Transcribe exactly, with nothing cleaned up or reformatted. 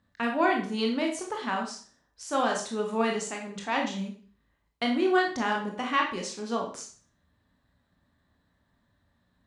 I warned the inmates of the house so as to avoid a second tragedy, and we went down with the happiest results.